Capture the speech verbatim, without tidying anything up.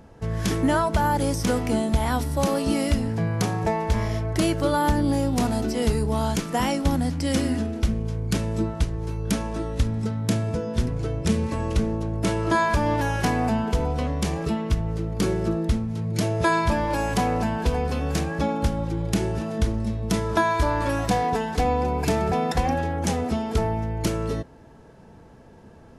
Nobody's looking out for you. People only wanna do what they wanna do.